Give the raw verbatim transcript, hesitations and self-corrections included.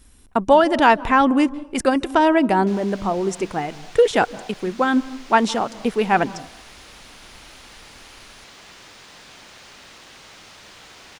A boy that I've palled with is going to fire a gun when the poll is declared. Two shots if we've won, one shot if we haven't.